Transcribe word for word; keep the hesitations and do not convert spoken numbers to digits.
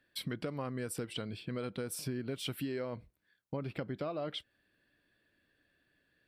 Mit dem machen wir jetzt selbstständig. Ich habe jetzt die letzten vier Jahre ordentlich Kapital angespielt.